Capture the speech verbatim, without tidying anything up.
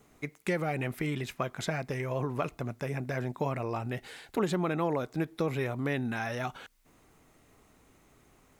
keväinen fiilis, vaikka säät ei ole ollut välttämättä ihan täysin kohdallaan, niin tuli semmoinen olo, että nyt tosiaan mennään ja